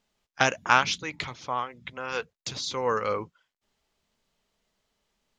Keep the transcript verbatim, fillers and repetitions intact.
Add Ashley Kafagna Tesoro